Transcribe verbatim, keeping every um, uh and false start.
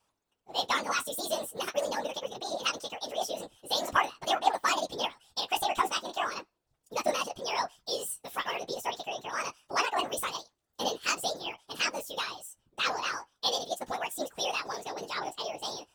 They've gone the last two seasons not really knowing who their kicker was going to be and having kicker injury issues, and Zane's a part of that. But they were able to find Eddie Pinheiro. And if Chris Taylor comes back into Carolina, you have to imagine that Pinheiro is the front runner to be the starting kicker in Carolina. But why not go ahead and re-sign Eddie? And then have Zane here and have those two guys battle it out. And then if it gets to the point where it seems clear that one's going to win the job, whether it's Eddie or Zane,